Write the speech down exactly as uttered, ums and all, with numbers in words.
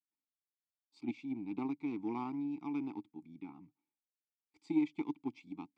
Slyším nedaleké volání, ale neodpovídám. Chci ještě odpočívat.